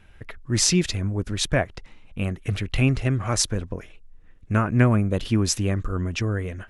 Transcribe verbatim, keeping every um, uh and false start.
received him with respect and entertained him hospitably, not knowing that he was the Emperor Majorian.